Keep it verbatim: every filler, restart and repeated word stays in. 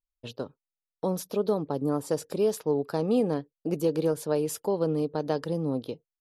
Он с трудом поднялся с кресла у камина, где грел свои скованные подагры ноги.